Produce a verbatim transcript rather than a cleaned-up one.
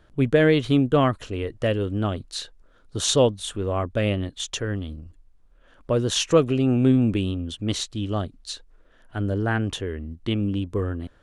We buried him darkly at dead of night, the sods with our bayonets turning, by the struggling moonbeams' misty light, and the lantern dimly burning.